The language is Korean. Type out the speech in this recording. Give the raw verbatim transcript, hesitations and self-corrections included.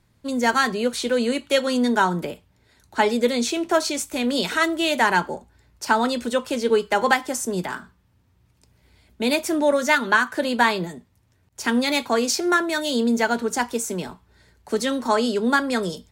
이민자가 뉴욕시로 유입되고 있는 가운데 관리들은 쉼터 시스템이 한계에 달하고 자원이 부족해지고 있다고 밝혔습니다. 맨해튼 보로장 마크 리바이는 작년에 거의 십만 명의 이민자가 도착했으며 그중 거의 육만 명이